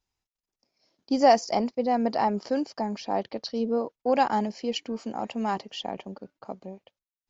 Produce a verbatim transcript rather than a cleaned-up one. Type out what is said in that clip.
Dieser ist entweder mit einem Fünfgang-Schaltgetriebe oder einer Vierstufen-Automatikschaltung gekoppelt.